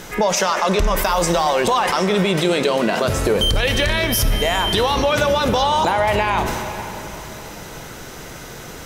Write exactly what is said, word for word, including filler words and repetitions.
Well, shot. I'll give him a thousand dollars. But I'm gonna be doing donut. Let's do it. Ready, James? Yeah. Do you want more than one ball? Not right now.